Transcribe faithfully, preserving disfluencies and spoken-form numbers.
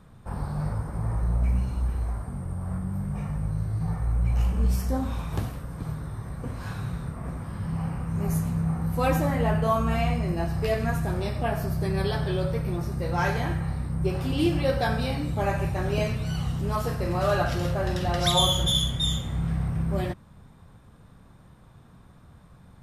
Listo. Fuerza en el abdomen, en las piernas también para sostener la pelota y que no se te vaya. Y equilibrio también para que también no se te mueva la pelota de un lado a otro. Bueno.